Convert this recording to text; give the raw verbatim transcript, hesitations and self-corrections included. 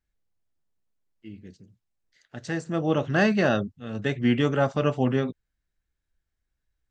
ठीक है चलो। अच्छा इसमें वो रखना है क्या, अ, देख वीडियोग्राफर और फोटो